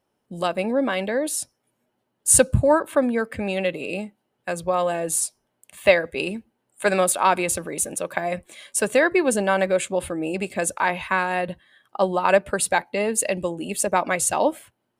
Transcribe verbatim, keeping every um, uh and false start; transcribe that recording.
loving reminders, support from your community, as well as therapy for the most obvious of reasons, okay? So therapy was a non-negotiable for me because I had a lot of perspectives and beliefs about myself